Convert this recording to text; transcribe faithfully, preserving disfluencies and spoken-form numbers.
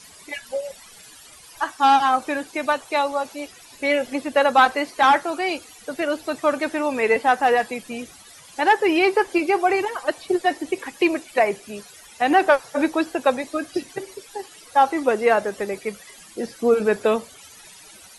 फिर वो, हाँ फिर उसके बाद क्या हुआ कि फिर किसी तरह बातें स्टार्ट हो गई, तो फिर उसको छोड़ के फिर वो मेरे साथ आ जाती थी, है ना। तो ये सब चीजें बड़ी ना अच्छी लगती थी, खट्टी मिट्टी टाइप की, है ना, कभी कुछ तो कभी कुछ। काफी मजे आते थे लेकिन स्कूल में तो।